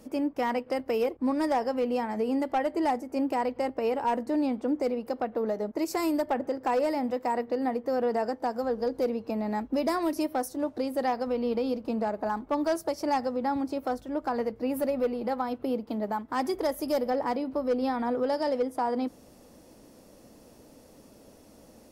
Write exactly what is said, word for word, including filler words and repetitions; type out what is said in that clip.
அஜித்தின் கேரக்டர் பெயர் முன்னதாக வெளியானது. இந்த படத்தில் அஜித்தின் கேரக்டர் பெயர் அர்ஜுன் என்றும் தெரிவிக்கப்பட்டுள்ளது. த்ரிஷா இந்த படத்தில் கயல் என்ற கேரக்டரில் நடித்து வருவதாக தகவல்கள் தெரிவிக்கின்றன. விடாமுயற்சி ஃபர்ஸ்ட் லுக் ட்ரீசராக வெளியிட இருக்கின்றார்களாம். பொங்கல் ஸ்பெஷலாக விடாமுயற்சி ஃபர்ஸ்ட் லுக் அல்லது ட்ரீசரை வெளியிட வாய்ப்பு இருக்கின்றதாம். அஜித் ரசிகர்கள் அறிவிப்பு வெளியானால் உலக அளவில் சாதனை